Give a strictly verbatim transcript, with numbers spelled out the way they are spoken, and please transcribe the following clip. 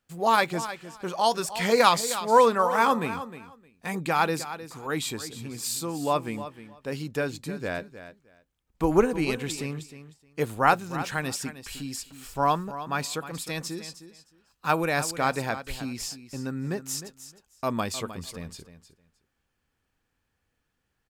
Why? Because there's all this chaos swirling around me. And God is gracious, and he is so loving that he does do that. But wouldn't it be interesting if rather than trying to seek peace from my circumstances, I would ask God to have peace in the midst of my circumstances?